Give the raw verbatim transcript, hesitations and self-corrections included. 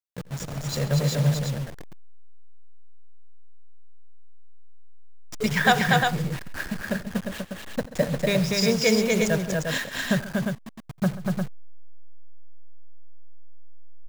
教えてほしい。真剣に蹴っちゃった。